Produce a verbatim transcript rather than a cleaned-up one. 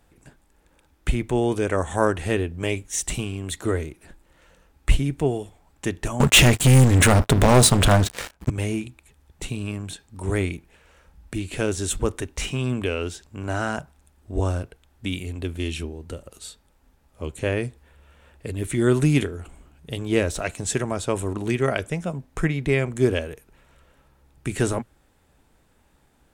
People that are hard-headed makes teams great. People that don't check in and drop the ball sometimes make teams great because it's what the team does, not what the individual does. Okay? And if you're a leader, and yes, I consider myself a leader, I think I'm pretty damn good at it because I'm